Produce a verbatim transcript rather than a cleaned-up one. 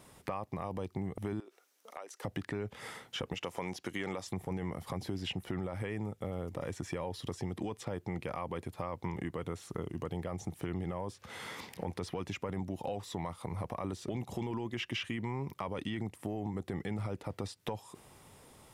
Daten arbeiten will als Kapitel. Ich habe mich davon inspirieren lassen von dem französischen Film La Haine. Äh, da ist es ja auch so, dass sie mit Uhrzeiten gearbeitet haben über, das, äh, über den ganzen Film hinaus. Und das wollte ich bei dem Buch auch so machen. Habe alles unchronologisch geschrieben, aber irgendwo mit dem Inhalt hat das doch